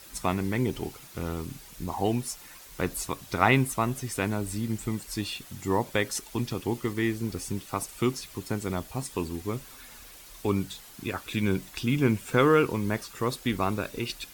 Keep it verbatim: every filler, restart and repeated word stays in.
Es war eine Menge Druck. Äh, Mahomes bei dreiundzwanzig seiner siebenundfünfzig Dropbacks unter Druck gewesen. Das sind fast vierzig Prozent seiner Passversuche. Und ja, Cleveland Farrell und Max Crosby waren da echt